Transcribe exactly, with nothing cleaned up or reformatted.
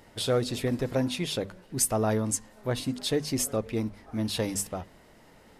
że Ojciec Święty Franciszek, ustalając właśnie trzeci stopień męczeństwa,